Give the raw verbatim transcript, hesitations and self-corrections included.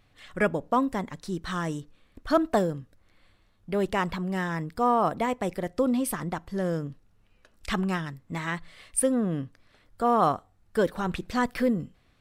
ระบบป้องกันอัคคีภัยเพิ่มเติมโดยการทำงานก็ได้ไปกระตุ้นให้สารดับเพลิงทำงานนะคะซึ่งก็เกิดความผิดพลาดขึ้น